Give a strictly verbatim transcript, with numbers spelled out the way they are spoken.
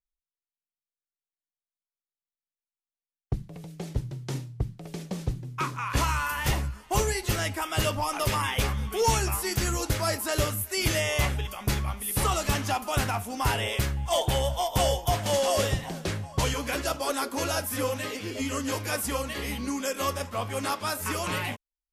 Camelo on the mic, Wall City Root Boys e lo stile, solo ganja buona da fumare, oh oh oh oh oh oh. Voglio ganja buona a colazione, in ogni occasione, in un errore è proprio una passione.